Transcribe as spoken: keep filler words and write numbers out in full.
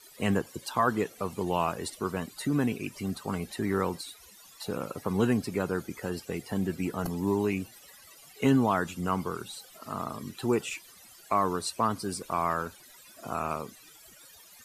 and that the target of the law is to prevent too many eighteen, twenty-two-year-olds to, from living together because they tend to be unruly in large numbers, um, to which our responses are, uh,